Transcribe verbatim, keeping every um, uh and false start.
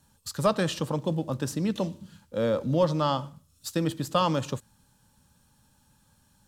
Сказати, що Франко був антисемітом, можна з тими ж підставами, що